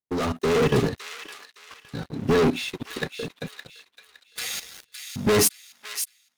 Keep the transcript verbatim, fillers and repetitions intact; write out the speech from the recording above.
Allah değerini diyor kişi. Best